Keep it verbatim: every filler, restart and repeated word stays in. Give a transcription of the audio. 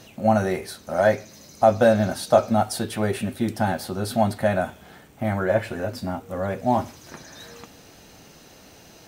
one of these. All right, I've been in a stuck nut situation a few times, so this one's kind of hammered. Actually, that's not the right one.